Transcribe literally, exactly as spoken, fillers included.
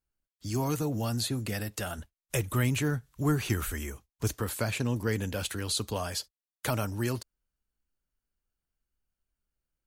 You're the ones who get it done. At Grainger, we're here for you with professional-grade industrial supplies. Count on real